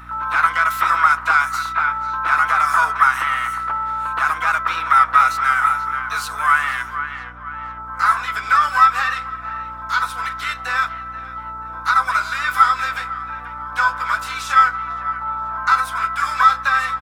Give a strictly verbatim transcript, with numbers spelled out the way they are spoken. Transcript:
Y'all don't gotta feel my thoughts. Y'all don't gotta hold my hand. Y'all don't gotta be my boss now. This is who I am. I don't even know where I'm headed. I just wanna get there. I don't wanna live how I'm living. Dope in my t-shirt. I just wanna do my thing.